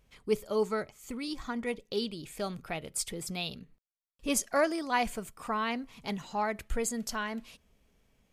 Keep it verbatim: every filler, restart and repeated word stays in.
with over three hundred eighty film credits to his name. His early life of crime and hard prison time